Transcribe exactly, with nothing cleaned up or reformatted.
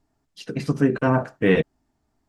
一一ついかなくて、